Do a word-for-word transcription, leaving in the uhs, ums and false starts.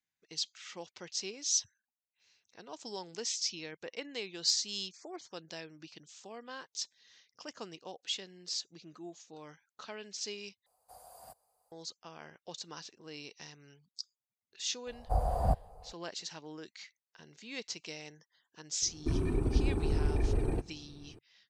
is properties. An awful long list here, but in there you'll see, fourth one down, we can format. Click on the options, we can go for currency. Those are automatically um, shown. So let's just have a look and view it again and see here we have the